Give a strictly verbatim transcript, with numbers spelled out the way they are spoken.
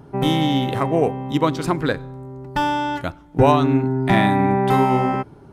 E 하고 이번 줄 삼 플랫. 그러니까 one and two